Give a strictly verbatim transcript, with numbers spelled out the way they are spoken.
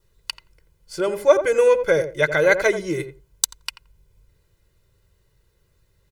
Sinamfoɔ binom pɛ yakayaka yie.